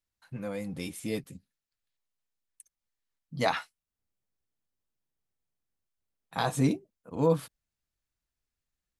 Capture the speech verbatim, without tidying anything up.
Noventa y siete. Ya. ¿Ah, sí? Uf.